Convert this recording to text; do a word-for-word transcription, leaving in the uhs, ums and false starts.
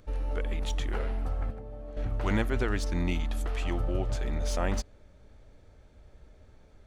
but H two O. Whenever there is the need for pure water in the science